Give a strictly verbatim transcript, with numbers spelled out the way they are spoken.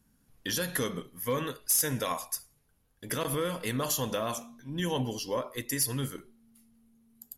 Jacob von Sandrart, graveur et marchand d'art nurembourgeois, était son neveu.